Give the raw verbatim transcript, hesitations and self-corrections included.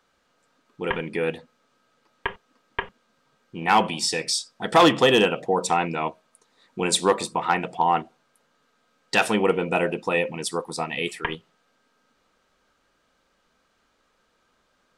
would have been good. Now b six. I probably played it at a poor time, though, when his rook is behind the pawn. Definitely would have been better to play it when his rook was on a three.